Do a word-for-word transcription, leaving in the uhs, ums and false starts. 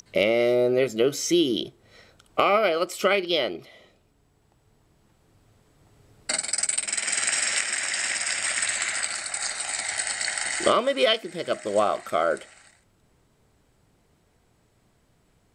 And there's no C. Alright, let's try it again. Well, maybe I can pick up the wild card.